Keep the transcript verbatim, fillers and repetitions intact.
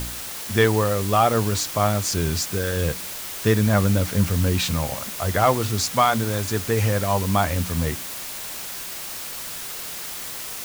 there were a lot of responses that they didn't have enough information on. Like, I was responding as if they had all of my information.